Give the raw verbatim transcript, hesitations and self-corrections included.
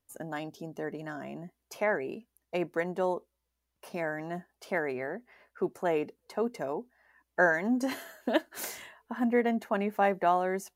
in nineteen thirty-nine, Terry, a brindle cairn terrier who played Toto, earned one hundred twenty-five dollars